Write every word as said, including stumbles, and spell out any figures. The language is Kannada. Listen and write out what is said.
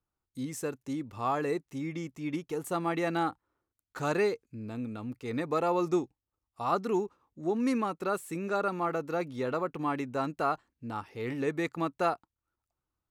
ಈ ಸರ್ತಿ ಭಾಳೇ ತೀಡಿತೀಡಿ ಕೆಲ್ಸಾ ಮಾಡ್ಯಾನ, ಖರೇ ನಂಗ್ ನಂಬ್ಕೆನೇ ಬರಾವಲ್ದು. ಆದ್ರೂ ಒಮ್ಮಿ ಮಾತ್ರ ಸಿಂಗಾರ ಮಾಡದ್ರಾಗ್ ಯಡವಟ್ ಮಾಡಿದ್ದಾಂತ ನಾ ಹೇಳ್ಲೇಬೇಕ್ ಮತ್ತ.